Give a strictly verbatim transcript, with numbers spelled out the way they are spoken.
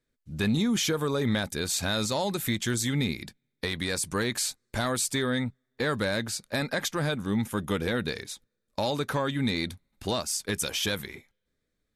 The new Chevrolet Matis has all the features you need: A B S brakes, power steering, airbags, and extra headroom for good hair days. All the car you need, plus it's a Chevy.